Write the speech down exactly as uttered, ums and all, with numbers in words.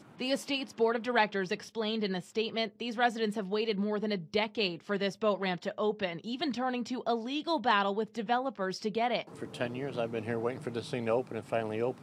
The estate's board of directors explained in a statement these residents have waited more than a decade for this boat ramp to open, even turning to a legal battle with developers to get it. For ten years, I've been here waiting for this thing to open and finally open.